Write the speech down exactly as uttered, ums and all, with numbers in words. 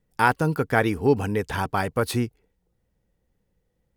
आतङ्ककारी हो भन्ने थाहा पाएपछि